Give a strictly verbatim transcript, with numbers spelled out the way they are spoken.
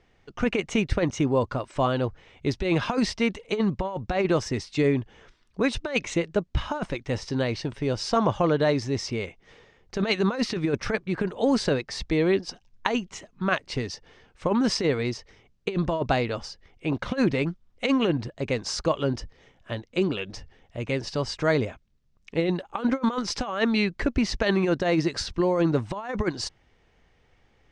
The Cricket T twenty World Cup final is being hosted in Barbados this June, which makes it the perfect destination for your summer holidays this year. To make the most of your trip, you can also experience eight matches from the series in Barbados, including England against Scotland and England against Australia. In under a month's time, you could be spending your days exploring the vibrant